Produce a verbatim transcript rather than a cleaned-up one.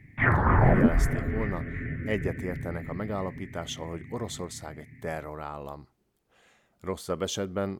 jelezték volna, egyetértenek a megállapítással, hogy Oroszország egy terrorállam. Rosszabb esetben